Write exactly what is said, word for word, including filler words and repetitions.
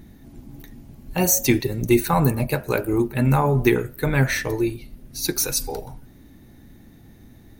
As students, they found an a cappella group and now they're commercially successful.